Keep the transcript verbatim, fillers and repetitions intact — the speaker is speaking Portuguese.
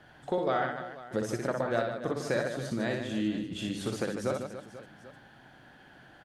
escolar, vai ser trabalhado processos, né, de, de socialização.